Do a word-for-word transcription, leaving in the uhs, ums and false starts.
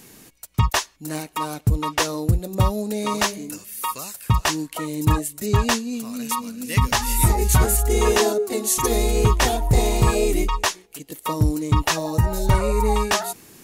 Knock, knock on the door in the morning. The fuck? Who can this be? Oh, that's my nigga. So we twisted up and straight, got faded. Get the phone and call them ladies.